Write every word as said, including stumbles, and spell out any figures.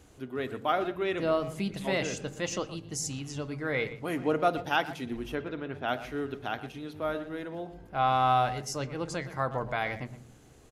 Degrader. Biodegradable. They'll feed the fish. The fish will eat the seeds. It'll be great. Wait, what about the packaging? Did we check with the manufacturer if the packaging is biodegradable? Uh, it's like, it looks like a cardboard bag, I think.